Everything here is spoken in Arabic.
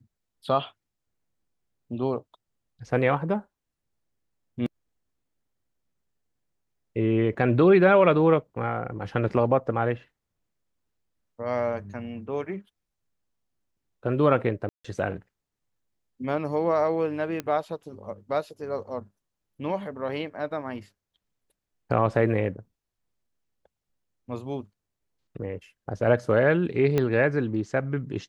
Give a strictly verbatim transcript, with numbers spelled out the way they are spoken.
صح. دورك. ثانية واحدة. م. إيه كان دوري ده ولا دورك؟ ما... عشان اتلخبطت معلش. فكان دوري. كان دورك انت، مش اسألني. من هو أول نبي بعثت الأرض بعثت إلى الأرض؟ نوح، إبراهيم، آدم، عيسى. اه سيدنا ايه ده. مظبوط. ماشي، هسألك سؤال. ايه الغاز اللي بيسبب